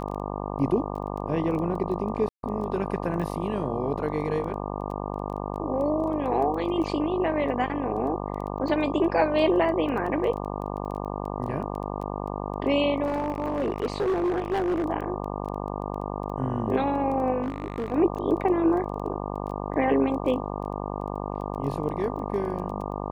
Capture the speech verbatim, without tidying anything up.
¿Y tú? ¿Hay alguna que te tinque como de las que están en el cine o otra que queráis ver? Oh, no, en el cine la verdad no. O sea, me tinca ver la de Marvel, ¿Ya? pero eso nomás la verdad. Mm, No, no me tinca nada más, realmente. ¿Y eso por qué? Porque